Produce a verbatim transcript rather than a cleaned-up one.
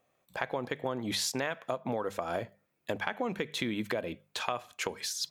Pack one, pick one, you snap up Mortify. And pack one, pick two, you've got a tough choice.